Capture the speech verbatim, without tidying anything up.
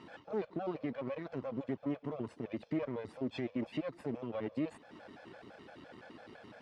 Ну, этнологи говорят, это будет непросто, ведь первый случай инфекции, новая действие.